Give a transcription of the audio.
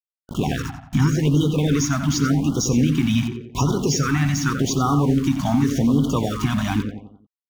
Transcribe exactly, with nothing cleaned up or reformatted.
यहाँ से नबी अकरम अलैहिस्सलाम की तसल्ली के लिए हजरत सालेह अलैहिस्सलाम और उनकी कौम समूद का वाक़या बयान